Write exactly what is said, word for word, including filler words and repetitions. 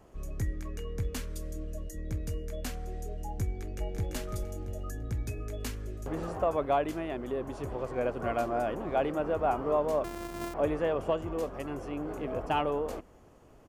विशेष त अब गाडीमै हामीले बेसी फोकस गरेका छौँ डाँडामा हैन। गाडीमा चाहिँ अब हाम्रो अब अहिले चाहिँ अब सजिलो फाइनान्सिङ चाँडो